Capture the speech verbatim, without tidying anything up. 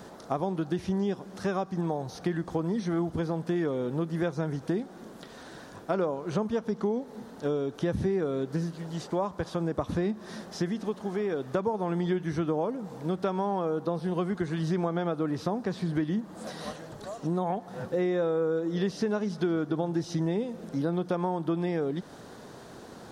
Avant de définir très rapidement ce qu'est l'Uchronie, je vais vous présenter euh, nos divers invités. Alors, Jean-Pierre Pécaud, euh, qui a fait euh, des études d'histoire, personne n'est parfait, s'est vite retrouvé euh, d'abord dans le milieu du jeu de rôle, notamment euh, dans une revue que je lisais moi-même adolescent, Cassius Belli. Non, et euh, il est scénariste de, de bande dessinée. Il a notamment donné... Euh,